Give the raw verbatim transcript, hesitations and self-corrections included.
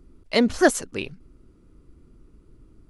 Implicitly.